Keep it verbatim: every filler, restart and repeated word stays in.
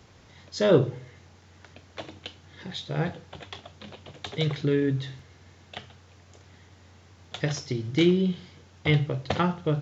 So hashtag include std input output